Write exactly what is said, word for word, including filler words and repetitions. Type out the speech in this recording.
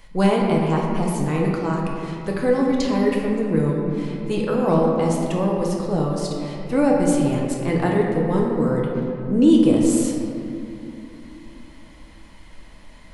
When, at half past nine o'clock, the colonel retired from the room, the Earl, as the door was closed, threw up his hands and uttered the one word, "Negus!"